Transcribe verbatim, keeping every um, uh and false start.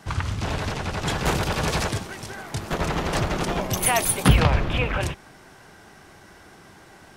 Tag secure. Kill confirmed.